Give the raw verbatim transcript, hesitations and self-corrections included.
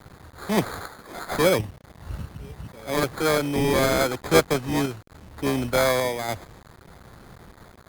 Hmm. Really? I was showing the, uh, the clip of you doing the barrel laugh.